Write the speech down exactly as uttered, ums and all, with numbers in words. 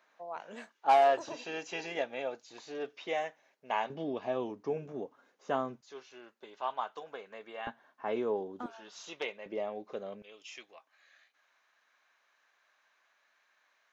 完了。呃，其实其实也没有，只是偏南部还有中部，像就是北方嘛，东北那边还有就是西北那边，我可能没有去过。